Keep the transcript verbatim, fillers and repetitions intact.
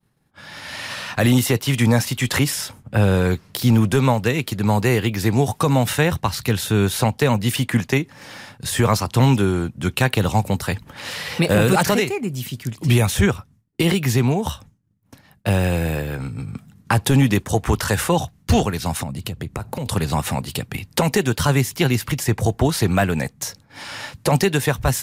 à l'initiative d'une institutrice euh, qui nous demandait, et qui demandait à Éric Zemmour comment faire parce qu'elle se sentait en difficulté sur un certain nombre de, de cas qu'elle rencontrait. Mais on euh, peut attendez, traiter des difficultés. Bien sûr. Éric Zemmour euh, a tenu des propos très forts pour les enfants handicapés, pas contre les enfants handicapés. Tenter de travestir l'esprit de ses propos, c'est malhonnête. Tenter de faire passer